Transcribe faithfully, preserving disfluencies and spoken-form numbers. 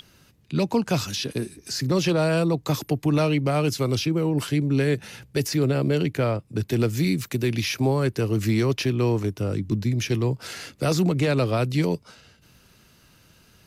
לא כל כך, סגנון שלה היה לא כך פופולרי בארץ, ואנשים היו הולכים לבית ציוני אמריקה בתל אביב, כדי לשמוע את הרביעיות שלו ואת העיבודים שלו, ואז הוא מגיע לרדיו,